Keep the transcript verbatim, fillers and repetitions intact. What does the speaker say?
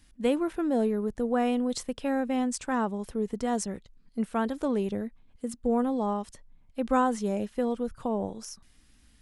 They were familiar with the way in which the caravans travel through the desert. In front of the leader is borne aloft a brazier filled with coals.